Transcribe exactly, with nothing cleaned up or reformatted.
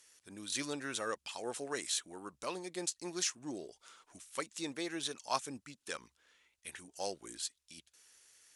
The New Zealanders are a powerful race who are rebelling against English rule, who fight the invaders and often beat them, and who always eat